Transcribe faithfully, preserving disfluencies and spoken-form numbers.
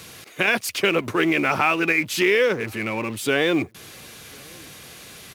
That's gonna bring in a holiday cheer, if you know what I'm saying.